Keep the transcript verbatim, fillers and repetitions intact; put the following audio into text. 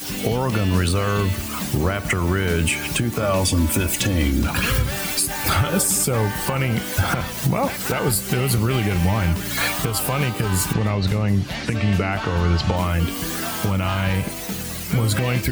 Oregon Reserve, Raptor Ridge, two thousand fifteen. That's so funny. Well, that was it was a really good wine. It was funny because when I was going, thinking back over this blind, when I was going through